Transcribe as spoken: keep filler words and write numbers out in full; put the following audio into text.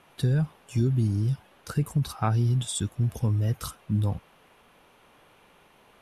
serviteur dut obéir, très contrarié de se compromettre dans